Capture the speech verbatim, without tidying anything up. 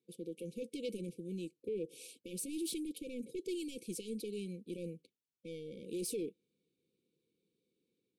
저도 좀 설득이 되는 부분이 있고, 말씀해주신 것처럼 코딩이나 디자인적인 이런 어, 예술